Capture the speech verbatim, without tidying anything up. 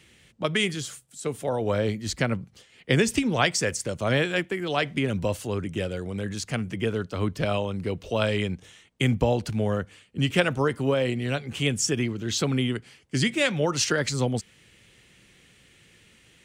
by being just so far away, just kind of, and this team likes that stuff. I mean, I think they like being in Buffalo together when they're just kind of together at the hotel and go play and in Baltimore, and you kind of break away and you're not in Kansas City where there's so many, because you can have more distractions almost.